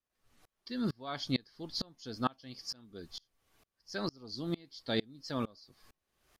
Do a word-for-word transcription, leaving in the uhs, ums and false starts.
Tym właśnie twórcą przeznaczeń chcę być. Chcę zrozumieć tajemnicę losów.